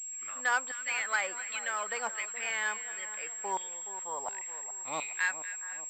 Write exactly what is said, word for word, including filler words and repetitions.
No, I'm just saying, like, you know, they gonna say Pam and if they full, full life. Mm. I,